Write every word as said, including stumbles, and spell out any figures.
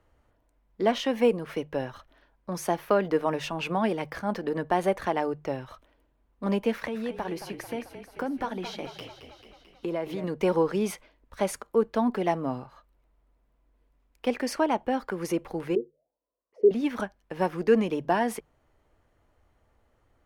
L'achever nous fait peur. On s'affole devant le changement et la crainte de ne pas être à la hauteur. On est effrayé par le succès comme par l'échec. Et la vie nous terrorise presque autant que la mort. Quelle que soit la peur que vous éprouvez, ce livre va vous donner les bases